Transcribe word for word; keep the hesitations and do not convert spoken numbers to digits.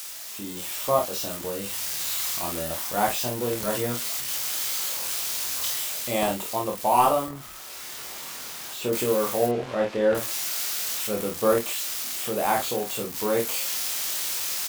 the front assembly on the rack assembly right here. And on the bottom circular hole right there for the bricks, for the axle to brick